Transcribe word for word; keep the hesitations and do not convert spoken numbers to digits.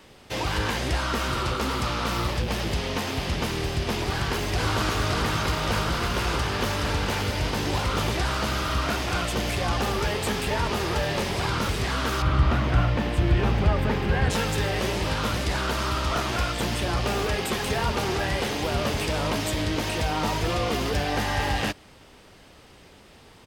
Welcome to Cabaret.